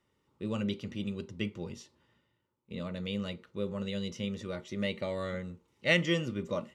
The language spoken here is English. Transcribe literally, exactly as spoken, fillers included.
We want to be competing with the big boys. You know what I mean? Like, we're one of the only teams who actually make our own engines. We've got